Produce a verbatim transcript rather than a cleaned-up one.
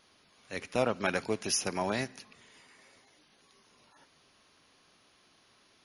اقترب ملكوت السماوات.